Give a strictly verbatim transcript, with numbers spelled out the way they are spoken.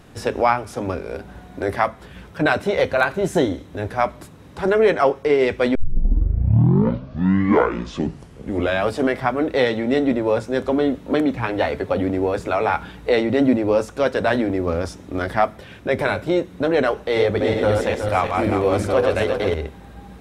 เซตว่างเสมอนะครับขณะที่เอกลักษณ์ที่สี่นะครับท่านนักเรียนเอา A ไปอยู่ใหญ่สุดอยู่แล้วใช่ไหมครับมัน A Union Universe เนี่ยก็ไม่ไม่มีทางใหญ่ไปกว่า Universe แล้วล่ะ A Union Universe ก็จะได้ Universe นะครับในขณะที่นักเรียนเอา A ไป Intersect กับ Universe ก็จะได้ A